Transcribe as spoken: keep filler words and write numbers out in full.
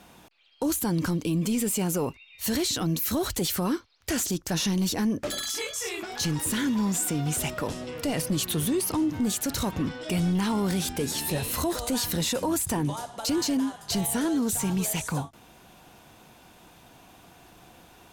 Ostern kommt Ihnen dieses Jahr so frisch und fruchtig vor? Das liegt wahrscheinlich an Cinzano Semisecco. Der ist nicht zu süß und nicht zu trocken. Genau richtig für fruchtig frische Ostern. Cin Cin Cinzano Semisecco.